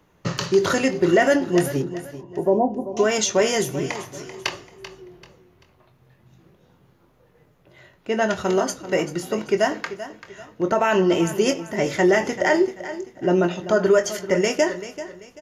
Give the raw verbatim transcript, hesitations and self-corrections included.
يتخلط باللبن والزيت، وبنضف شويه شويه زيت كده. انا خلصت، بقت بالسمك كده. وطبعا الزيت هيخليها تتقل لما نحطها دلوقتي في التلاجة